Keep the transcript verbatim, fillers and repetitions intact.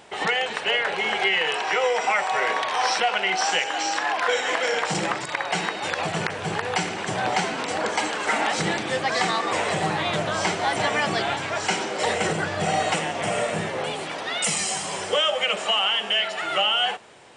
Friends, there he is, Joe Harford, seventy-six. Feels like your mom was Well, we're going to find next ride.